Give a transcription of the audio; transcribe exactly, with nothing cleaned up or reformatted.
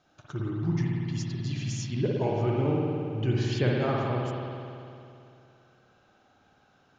que le bout d'une piste difficile en venant de Fianarantsoa.